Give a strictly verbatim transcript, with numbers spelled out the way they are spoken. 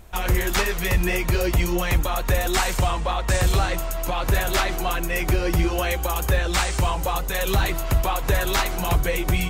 Out here living, nigga, you ain't about that life, I'm about that life. About that life, my nigga, you ain't about that life, I'm about that life. About that life, my baby.